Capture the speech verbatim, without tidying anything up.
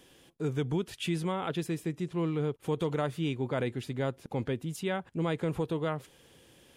The Boot, cizma, acesta este titlul fotografiei cu care ai câștigat competiția, numai că în fotograf